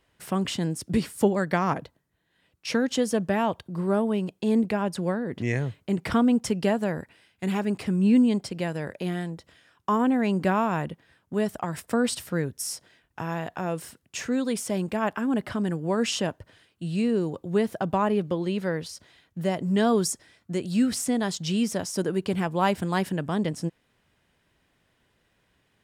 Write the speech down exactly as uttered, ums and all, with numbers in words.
functions before God. Church is about growing in God's word, yeah, and coming together and having communion together and honoring God with our first fruits, uh, of truly saying, God, I want to come and worship you with a body of believers that knows that you sent us Jesus so that we can have life and life in abundance. And